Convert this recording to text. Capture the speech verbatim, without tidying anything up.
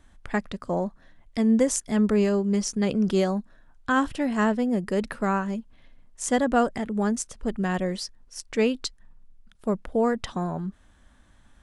practical, and this embryo Miss Nightingale, after having a good cry, set about at once to put matters straight for poor Tom.